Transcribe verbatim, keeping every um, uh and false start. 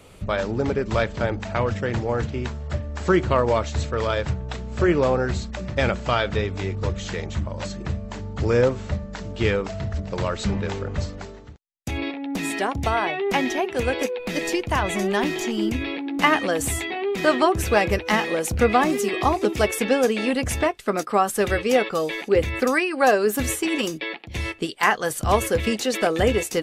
by a limited lifetime powertrain warranty, free car washes for life, free loaners, and a five-day vehicle exchange policy. Live, give the Larson difference. Stop by and take a look at the two thousand nineteen Atlas. The Volkswagen Atlas provides you all the flexibility you'd expect from a crossover vehicle with three rows of seating. The Atlas also features the latest